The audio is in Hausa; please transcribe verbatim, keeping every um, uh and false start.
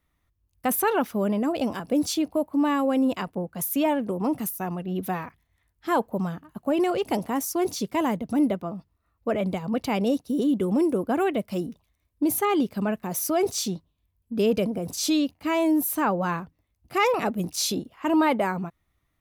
Ka sarrafa wani nau'in abinci ko kuma wani abu ka siyar domin ka samu riba. Haka kuma akwai nau'ikan kasuwanci kala daban-daban waɗanda mutane ke yi domin dogaro da kai. Misali kamar kasuwanci da ya danganci kayan sawa, kayan abinci har ma da